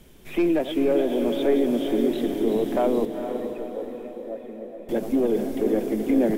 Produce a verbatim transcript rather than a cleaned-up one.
Sin la ciudad de Buenos Aires no se hubiese provocado la activa de la historia argentina.